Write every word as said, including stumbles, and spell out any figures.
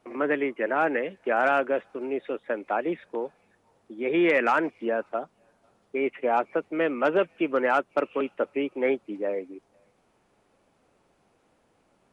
मोहम्मद अली जिन्नाह ने ग्यारह अगस्त उन्नीस सौ सैंतालीस को यही ऐलान किया था कि इस रियासत में मजहब की बुनियाद पर कोई तफरीक नहीं की जाएगी।